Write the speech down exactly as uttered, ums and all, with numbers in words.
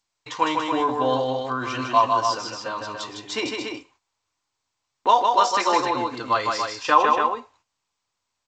twenty-four volt version of the seven thousand two T. Well, let's take a look at the device, shall we?